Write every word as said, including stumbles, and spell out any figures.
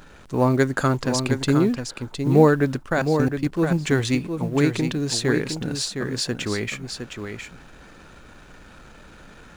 The longer the contest the longer continued, the contest continued, more did the press more and the people of New Jersey awaken to the seriousness of the situation.